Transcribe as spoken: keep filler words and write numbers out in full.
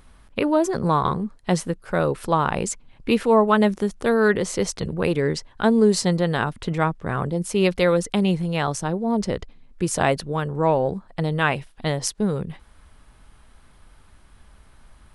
It wasn't long, as the crow flies, before one of the third assistant waiters unloosened enough to drop round and see if there was anything else I wanted, besides one roll and a knife and a spoon.